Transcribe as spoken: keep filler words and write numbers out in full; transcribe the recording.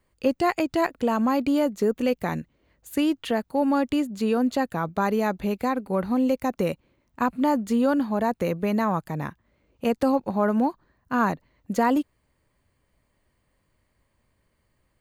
ᱮᱴᱟᱜ ᱮᱴᱟᱜ ᱠᱞᱟᱢᱟᱭᱰᱤᱭᱟ ᱡᱟᱹᱛ ᱞᱮᱠᱟᱱ, ᱥᱤ ᱴᱨᱟᱠᱳᱢᱟᱴᱤᱥ ᱡᱤᱭᱚᱱᱪᱟᱠᱟ ᱵᱟᱨᱭᱟ ᱵᱷᱮᱜᱟᱨ ᱜᱚᱲᱦᱚᱱ ᱞᱮᱠᱟᱛᱮ ᱟᱯᱱᱟᱨ ᱡᱤᱭᱚᱱ ᱦᱚᱨᱟᱛᱮ ᱵᱮᱱᱟᱣ ᱟᱠᱟᱱᱟ: ᱮᱛᱚᱦᱚᱵ ᱦᱚᱲᱢᱚ ᱟᱨ ᱡᱟᱹᱞᱤ